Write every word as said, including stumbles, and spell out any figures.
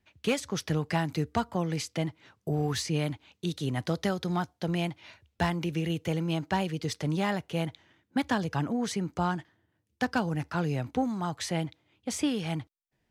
Keskustelu kääntyy pakollisten, uusien, ikinä toteutumattomien, bändiviritelmien päivitysten jälkeen Metallican uusimpaan, takahuonekaljojen pummaukseen ja siihen,